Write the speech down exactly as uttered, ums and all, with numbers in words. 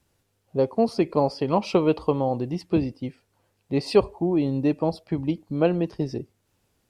La conséquence est l'enchevêtrement des dispositifs, des surcoûts et une dépense publique mal maîtrisée.